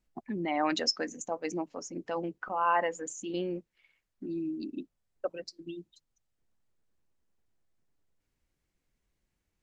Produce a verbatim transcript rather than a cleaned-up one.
né? Onde as coisas talvez não fossem tão claras assim, e sobre os limites.